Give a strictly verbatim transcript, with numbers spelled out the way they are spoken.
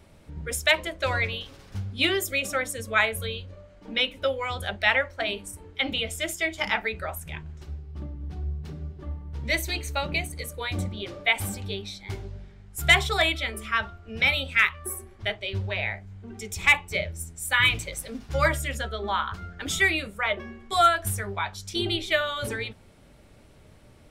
Respect authority, use resources wisely, make the world a better place, and be a sister to every Girl Scout. This week's focus is going to be investigation. Special agents have many hats that they wear. Detectives, scientists, enforcers of the law. I'm sure you've read books or watched T V shows or even